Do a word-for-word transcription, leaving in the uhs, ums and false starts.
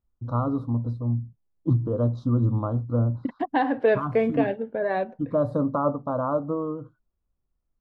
em casa, eu sou uma pessoa imperativa demais para Pra ficar em casa parado. ficar sentado, parado.